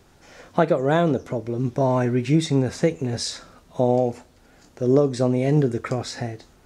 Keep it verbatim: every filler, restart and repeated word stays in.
I got around the problem by reducing the thickness of the lugs on the end of the crosshead